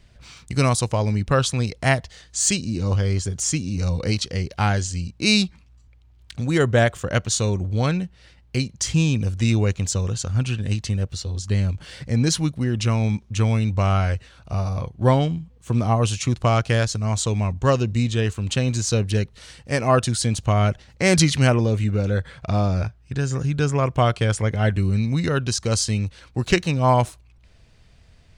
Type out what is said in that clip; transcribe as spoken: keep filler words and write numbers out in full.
You can also follow me personally at C E O Hayes. That's C E O H A I Z E. We are back for episode one eighteen of The Awakened Soul. That's one hundred eighteen episodes. Damn. And this week we are jo- joined by uh, Rome from the Hours of Truth podcast, and also my brother B J from Change the Subject and R two Cents Pod and Teach Me How to Love You Better. Uh, he does he does a lot of podcasts like I do, and we are discussing. We're kicking off